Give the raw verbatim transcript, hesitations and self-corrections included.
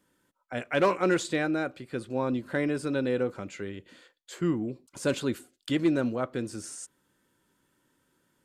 I, I don't understand that because, one, Ukraine isn't a NATO country. Two, essentially giving them weapons is